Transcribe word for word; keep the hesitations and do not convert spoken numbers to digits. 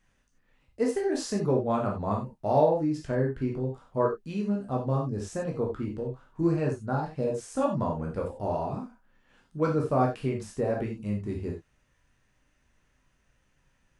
Is there a single one among all these tired people, or even among the cynical people, who has not had some moment of awe when the thought came stabbing into his